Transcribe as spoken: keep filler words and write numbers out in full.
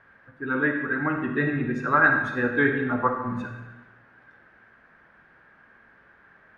üle lõiku remonti tehnilise lahenduse ja tööhinna pakkumise.